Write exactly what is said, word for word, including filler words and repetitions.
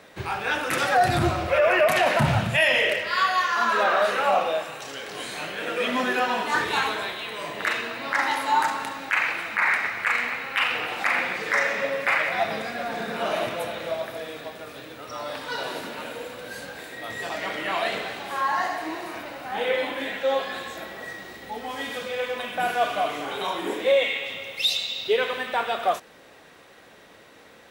Quiero comentar dos cosas.